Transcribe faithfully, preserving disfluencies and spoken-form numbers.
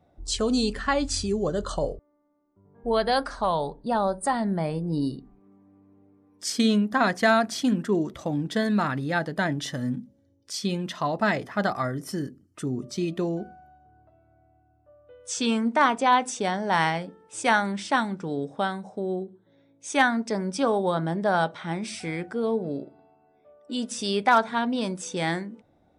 求你开启我的口，我的口要赞美你。请大家庆祝童真玛利亚的诞辰，请朝拜她的儿子主基督。请大家前来向上主欢呼，向拯救我们的磐石歌舞，一起到他面前